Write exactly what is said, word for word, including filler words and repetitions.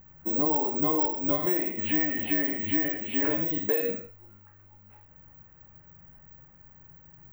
No, no, nommé G, G, G, Jérémy Ben.